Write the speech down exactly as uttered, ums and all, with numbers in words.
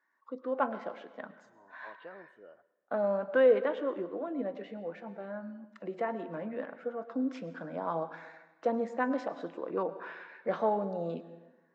会多半个小时这样子。哦哦，这样子。嗯，对，但是有个问题呢，就是因为我上班离家里蛮远，所以说通勤可能要将近三个小时左右，然后你